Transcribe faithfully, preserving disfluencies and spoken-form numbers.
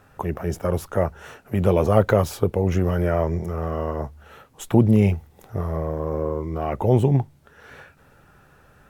Pani starostka vydala zákaz používania studní na konzum.